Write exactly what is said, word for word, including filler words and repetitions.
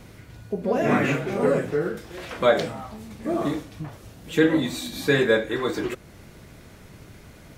Well, Blanche. Right. But you, shouldn't you say that it was a